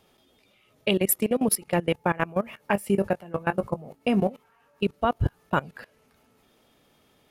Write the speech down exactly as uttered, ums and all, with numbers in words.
El estilo musical de Paramore ha sido catalogado como emo y pop punk.